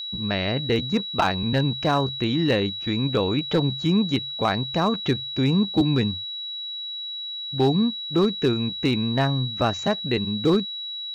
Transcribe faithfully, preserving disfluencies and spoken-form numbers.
mẽ để giúp bạn nâng cao tỷ lệ chuyển đổi trong chiến dịch quảng cáo trực tuyến của mình. bốn. Đối tượng tiềm năng và xác định đối